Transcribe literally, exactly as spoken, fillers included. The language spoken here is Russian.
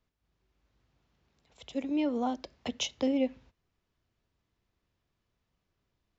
в тюрьме влад а четыре